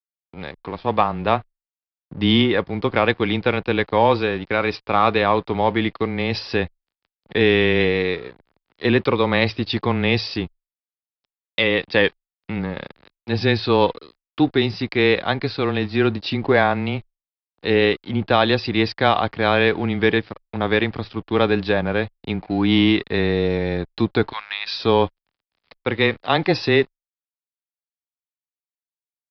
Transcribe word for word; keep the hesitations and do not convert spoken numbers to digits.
con la sua banda di appunto creare quell'internet delle cose, di creare strade, automobili connesse, e elettrodomestici connessi. E cioè, mh, nel senso, tu pensi che anche solo nel giro di cinque anni eh, in Italia si riesca a creare un vera, una vera infrastruttura del genere, in cui eh, tutto è connesso? Perché anche se